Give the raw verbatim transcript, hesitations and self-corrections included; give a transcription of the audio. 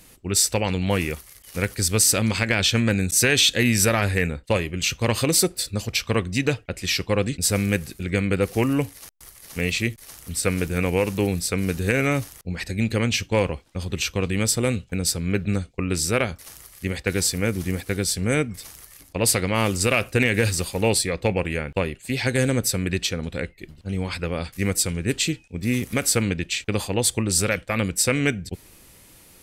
ولسه طبعا الميه نركز بس اهم حاجه عشان ما ننساش اي زرعه هنا. طيب الشكاره خلصت، ناخد شكاره جديده. هات لي الشكاره دي، نسمد الجنب ده كله ماشي، ونسمد هنا برضه ونسمد هنا، ومحتاجين كمان شكاره. ناخد الشكاره دي مثلا، هنا سمدنا كل الزرع، دي محتاجه سماد ودي محتاجه سماد. خلاص يا جماعه الزرعه الثانيه جاهزه خلاص يعتبر يعني. طيب في حاجه هنا ما اتسمدتش انا متاكد، ثاني واحده بقى، دي ما اتسمدتش ودي ما اتسمدتش، كده خلاص كل الزرع بتاعنا متسمد.